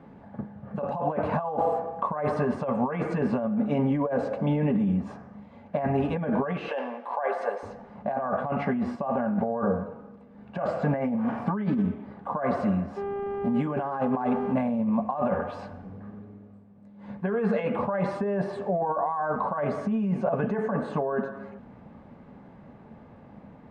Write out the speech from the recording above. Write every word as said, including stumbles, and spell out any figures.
the public health crisis of racism in U S communities, and the immigration crisis at our country's southern border, just to name three crises, and you and I might name others. There is a crisis, or are crises of a different sort,